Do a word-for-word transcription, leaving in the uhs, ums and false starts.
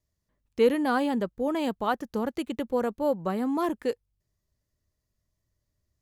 தெருநாய் அந்த பூனைய பாத்து தொரத்திகிட்டு போறப்போ பயமா இருக்கு.